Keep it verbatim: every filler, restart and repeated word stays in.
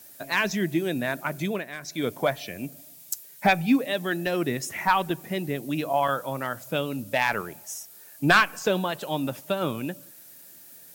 As you're doing that, I do want to ask you a question. Have you ever noticed how dependent we are on our phone batteries? Not so much on the phone,